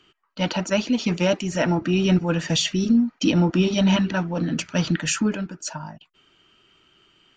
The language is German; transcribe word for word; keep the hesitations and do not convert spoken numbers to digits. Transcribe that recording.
Der tatsächliche Wert dieser Immobilien wurde verschwiegen, die Immobilienhändler wurden entsprechend geschult und bezahlt.